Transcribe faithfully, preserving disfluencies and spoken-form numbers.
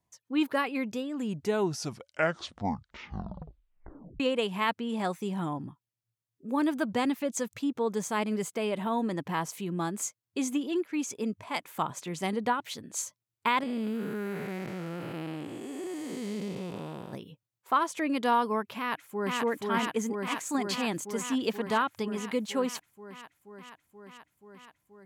We've got your daily dose of expert. Create a happy, healthy home. One of the benefits of people deciding to stay at home in the past few months is the increase in pet fosters and adoptions. Adding fostering a dog or cat for a short time is an excellent chance to see if adopting is a good choice.